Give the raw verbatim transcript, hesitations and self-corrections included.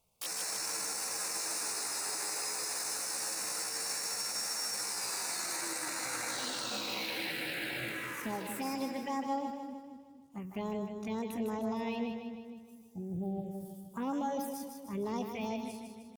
So the sound of the bevel, I've gone down to my line, mm-hmm. almost a knife edge.